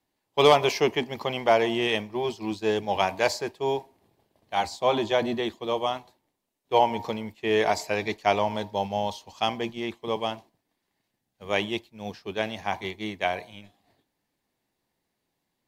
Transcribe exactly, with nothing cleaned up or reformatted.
خداوند شکرت میکنیم برای امروز، روز مقدس تو در سال جدید. ای خداوند دعا میکنیم که از طریق کلامت با ما سخن بگی ای خداوند و یک نو شدنی حقیقی در این